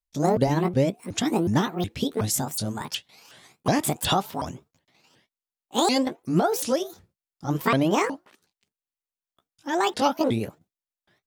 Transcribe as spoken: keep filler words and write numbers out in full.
slow down a bit. I'm trying to not repeat myself so much. That's a tough one. And mostly, I'm finding out I like talking to you.